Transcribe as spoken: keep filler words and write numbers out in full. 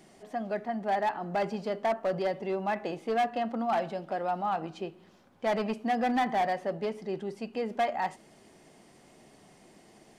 સંગઠન દ્વારા અંબાજી જતા પદયાત્રીઓ માટે સેવા કેમ્પનું આયોજન કરવામાં આવ્યું છે। ત્યારે વિસનગરના ધારાસભ્ય શ્રી ઋષિકેશભાઈ